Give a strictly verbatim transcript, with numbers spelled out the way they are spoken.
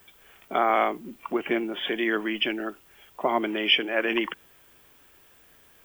uh, within the city or region or Common Nation at any